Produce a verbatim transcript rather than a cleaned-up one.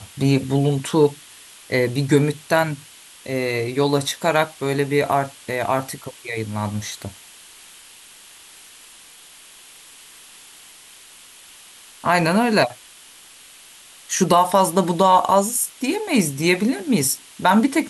bir buluntu, e, bir gömütten e, yola çıkarak böyle bir art, e, article yayınlanmıştı. Aynen öyle. Şu daha fazla bu daha az diyemeyiz, diyebilir miyiz? Ben bir tek